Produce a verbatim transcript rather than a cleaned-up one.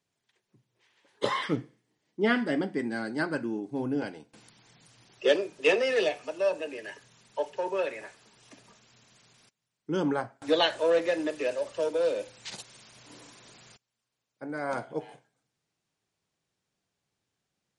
ยามใดมันเป็นอ่ายามฤดูโฮเนื้อนี่เดือนเดือนนี้นี่แหละมันเริ่มแล้วนี่นะ October นี่นะเริ่มละอยู่รัฐออริกอนเป็นเดือน October อันน่ะ